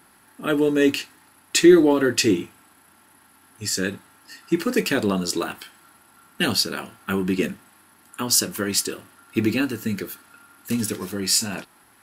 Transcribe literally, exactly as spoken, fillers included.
"I will make Tearwater tea," he said. He put the kettle on his lap. "Now," said Al, "I will begin." Al sat very still. He began to think of things that were very sad.